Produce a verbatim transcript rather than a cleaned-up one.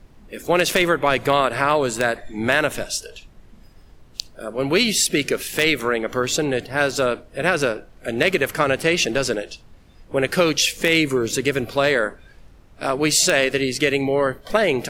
If one is favored by God, how is that manifested? Uh, when we speak of favoring a person, it has a it has a, a negative connotation, doesn't it? When a coach favors a given player, uh, we say that he's getting more playing